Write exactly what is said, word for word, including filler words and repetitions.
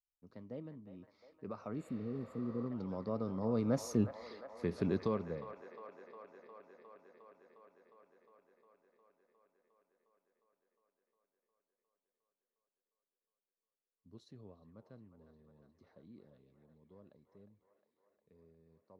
وكان دايمًا بي بيبقى حريص إن هو يخلّي باله من الموضوع ده، وإن هو يمثّل في في الإطار ده يعني. بُصّي، هو عامةً دي حقيقة، يعني موضوع الأيتام آآ طبعًا